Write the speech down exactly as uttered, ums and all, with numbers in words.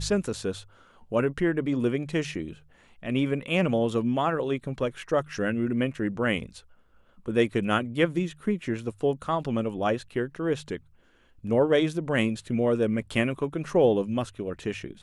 synthesis what appear to be living tissues, and even animals of moderately complex structure and rudimentary brains. But they could not give these creatures the full complement of life's characteristic, nor raise the brains to more than mechanical control of muscular tissues.